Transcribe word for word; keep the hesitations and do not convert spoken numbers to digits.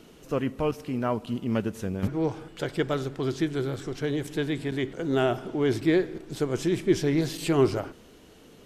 historii polskiej nauki i medycyny. Było takie bardzo pozytywne zaskoczenie wtedy, kiedy na U S G zobaczyliśmy, że jest ciąża.